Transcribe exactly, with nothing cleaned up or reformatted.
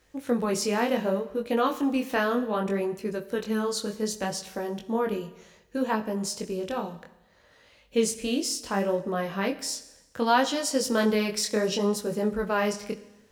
from Boise, Idaho, who can often be found wandering through the foothills with his best friend Morty, who happens to be a dog. His piece, titled My Hikes, collages his Monday excursions with improvised